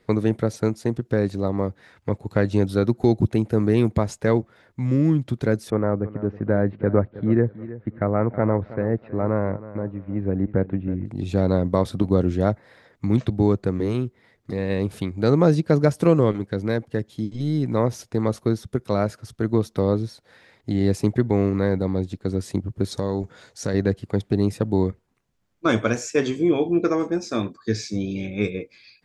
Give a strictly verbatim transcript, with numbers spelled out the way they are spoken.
Quando vem pra Santos, sempre pede lá uma, uma cocadinha do Zé do Coco. Tem também um pastel muito tradicional daqui da cidade, que é do Akira. Fica lá no Canal Sete, lá na, na divisa, ali perto de, de- já na Balsa do Guarujá. Muito boa também. É, enfim, dando umas dicas gastronômicas, né? Porque aqui, nossa, tem umas coisas super clássicas, super gostosas. E é sempre bom, né? Dar umas dicas assim pro pessoal sair daqui com a experiência boa. Não, e parece que você adivinhou como que eu tava pensando, porque assim, é,